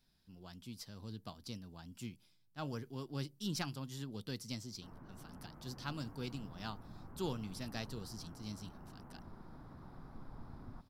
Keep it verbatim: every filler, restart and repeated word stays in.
什么玩具车或者保健的玩具。但我我我印象中就是我对这件事情很反感，就是他们规定我要做女生该做的事情，这件事情很反感。